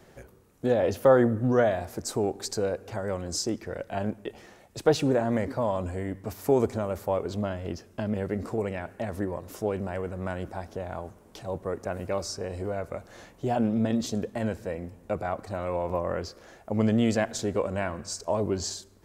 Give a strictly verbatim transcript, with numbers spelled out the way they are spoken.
Yeah, it's very rare for talks to carry on in secret, and especially with Amir Khan, who before the Canelo fight was made, Amir had been calling out everyone, Floyd Mayweather, Manny Pacquiao, Kell Brook, Danny Garcia, whoever. He hadn't mentioned anything about Canelo Alvarez, and when the news actually got announced, I was